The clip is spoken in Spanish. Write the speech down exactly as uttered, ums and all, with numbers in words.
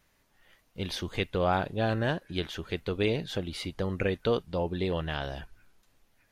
El sujeto A gana y el sujeto B solicita un reto doble o nada.